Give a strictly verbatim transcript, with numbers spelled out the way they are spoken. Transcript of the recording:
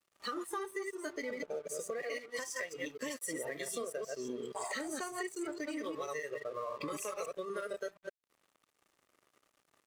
炭酸水素ナトリウムでそれ確かにいっかげつにありそうだし、炭酸水素ナトリウムまでのかな、まさかこんな